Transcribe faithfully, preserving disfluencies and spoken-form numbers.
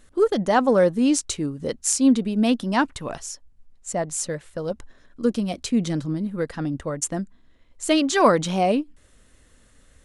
"Who the devil are these two that seem to be making up to us?" said Sir Philip, looking at two gentlemen who were coming towards them. "Saint George, hey?"